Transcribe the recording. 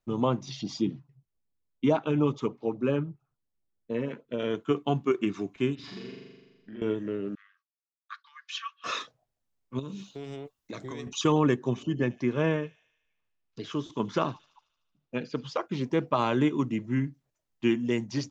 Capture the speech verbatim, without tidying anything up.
moment difficile. Il y a un autre problème hein, euh, qu'on peut évoquer, le, le, la corruption. Hein? Mm-hmm. La corruption, oui. Les conflits d'intérêts, des choses comme ça. C'est pour ça que j'étais parlé au début de l'indice